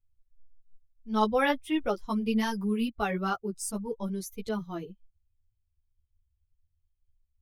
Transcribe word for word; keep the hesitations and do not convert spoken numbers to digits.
নৱৰাত্ৰিৰ প্ৰথম দিনা গুড়ি পড়ৱা উৎসৱো অনুষ্ঠিত হয়।